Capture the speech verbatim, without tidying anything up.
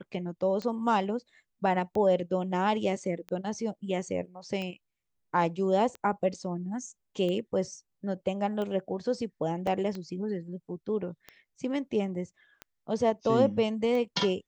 porque no todos son malos, van a poder donar y hacer donación y hacer, no sé, ayudas a personas que pues no tengan los recursos y puedan darle a sus hijos ese futuro. ¿Sí me entiendes? O sea, todo Sí, depende de que